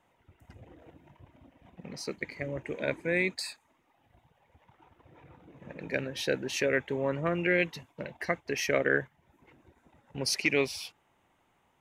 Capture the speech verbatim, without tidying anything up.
I'm gonna set the camera to f eight. I'm gonna set the shutter to one hundred. I'm gonna cut the shutter. Mosquitoes